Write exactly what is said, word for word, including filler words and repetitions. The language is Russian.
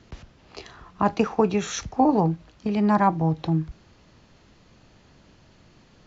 а ты ходишь в школу или на работу